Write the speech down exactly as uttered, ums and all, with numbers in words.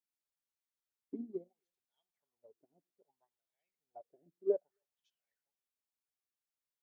Pinyin is de naam van de notatie om mandarijn in Latijnse letters op te schrijven.